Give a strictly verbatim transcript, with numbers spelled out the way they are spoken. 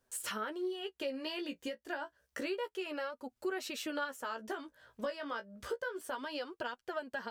स्थानीये kennel इत्यत्र क्रीडकेन कुक्कुरशिशुना सार्धं वयम् अद्भुतं समयं प्राप्तवन्तः।